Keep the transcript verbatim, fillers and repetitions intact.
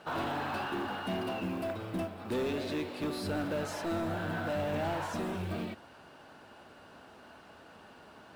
Desde que o samba é samba é assim.